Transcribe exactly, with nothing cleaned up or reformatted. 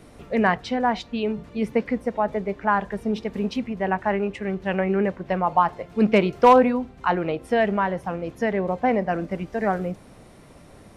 În același timp, este cât se poate de clar că sunt niște principii de la care niciunul dintre noi nu ne putem abate. Un teritoriu al unei țări, mai ales al unei țări europene, dar un teritoriu al unei